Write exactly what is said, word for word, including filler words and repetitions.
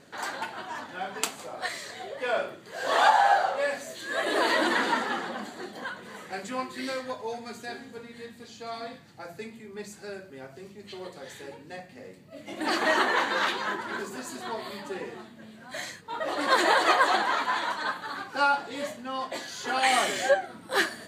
Now this side. Go. Yes. And do you want to know what almost everybody did for shy? I think you misheard me. I think you thought I said necky. Because this is what you did. That is not shy.